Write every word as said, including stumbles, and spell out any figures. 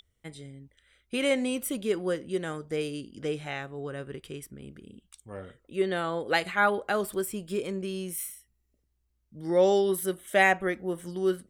imagine. He didn't need to get what, you know, they they have or whatever the case may be. Right. You know, like how else was he getting these rolls of fabric with Louis